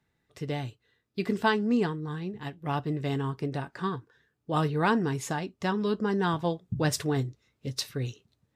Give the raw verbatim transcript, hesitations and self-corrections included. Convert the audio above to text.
today. You can find me online at robin van auken dot com. While you're on my site, download my novel, West Wind. It's free.